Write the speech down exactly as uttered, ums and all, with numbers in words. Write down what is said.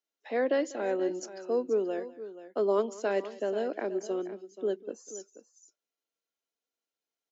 Paradise Island's co-ruler alongside fellow Amazon Philippus.